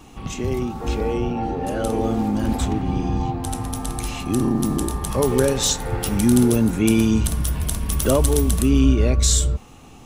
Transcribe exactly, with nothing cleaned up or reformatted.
J K Elemental E, Q Arrest U and V, double V X